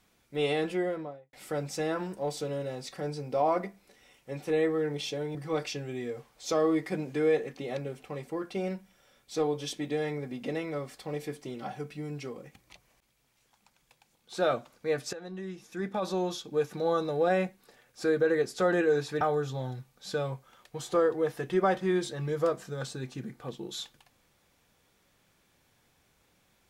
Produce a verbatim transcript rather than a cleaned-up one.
Me, Andrew, and my friend Sam, also known as Crenson Dog, and today we're going to be showing you a collection video. Sorry we couldn't do it at the end of twenty fourteen, so we'll just be doing the beginning of twenty fifteen. I hope you enjoy. So, we have seventy-three puzzles with more on the way, so we better get started or this video is hours long. So, we'll start with the two by twos and move up for the rest of the cubic puzzles.